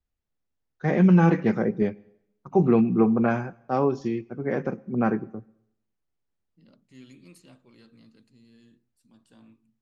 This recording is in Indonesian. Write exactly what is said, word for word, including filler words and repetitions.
Kayaknya menarik ya Kak itu ya. Aku belum belum pernah tahu sih, tapi kayaknya ter- menarik itu. Ya, di LinkedIn sih aku lihatnya jadi semacam